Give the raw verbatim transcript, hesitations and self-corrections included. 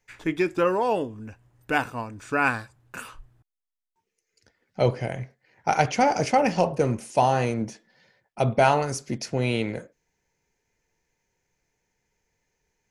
to get their own back on track. Okay. I, I try I try to help them find a balance between